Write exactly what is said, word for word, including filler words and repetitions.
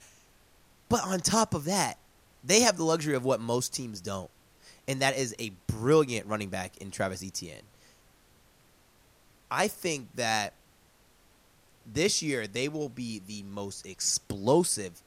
But on top of that, they have the luxury of what most teams don't, and that is a brilliant running back in Travis Etienne. I think that this year they will be the most explosive